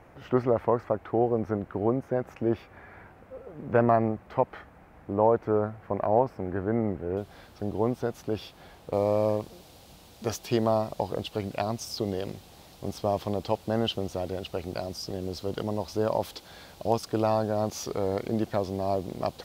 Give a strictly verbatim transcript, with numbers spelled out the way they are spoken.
Schlüsselerfolgsfaktoren sind grundsätzlich, wenn man Top-Leute von außen gewinnen will, sind grundsätzlich äh, das Thema auch entsprechend ernst zu nehmen. Und zwar von der Top-Management-Seite entsprechend ernst zu nehmen. Es wird immer noch sehr oft ausgelagert äh, in die Personalabteilung.